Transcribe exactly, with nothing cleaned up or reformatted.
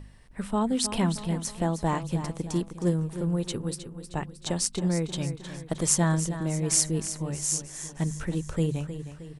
Her father's countenance fell back into the deep gloom from which it was but just emerging at the sound of Mary's sweet voice and pretty pleading.